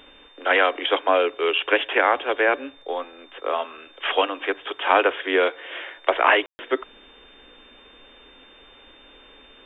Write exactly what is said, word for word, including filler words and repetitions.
naja, ich sag mal, äh, Sprechtheater werden und ähm, freuen uns jetzt total, dass wir was Eigenes bekommen.